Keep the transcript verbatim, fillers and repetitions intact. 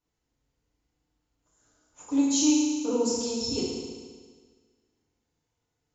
включи русский хит